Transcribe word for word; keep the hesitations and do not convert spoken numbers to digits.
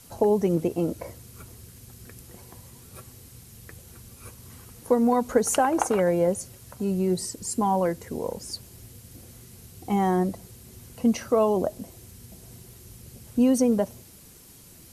holding the ink. For more precise areas, you use smaller tools and control it using the